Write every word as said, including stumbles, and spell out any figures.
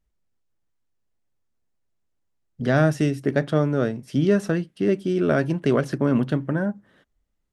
Ya, sí, te cacho a dónde voy. Sí, ya sabéis que aquí en la quinta igual se come mucha empanada.